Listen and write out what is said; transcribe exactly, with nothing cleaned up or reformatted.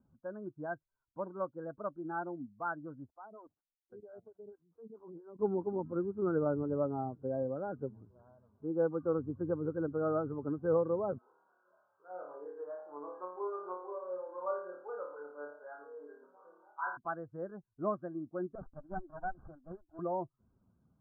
tenencias, por lo que le propinaron varios disparos. Mira, eso de resistencia, porque si no, como, como por eso no le, van, no le van a pegar el balazo. Pues. Claro. Sí, que después de resistencia pensó que le pegaron el balazo porque no se dejó robar. Claro, y ese ya como no, no pudo, no pudo robar en el suelo, pues después se han ido. Al parecer, los delincuentes querían robarse el vehículo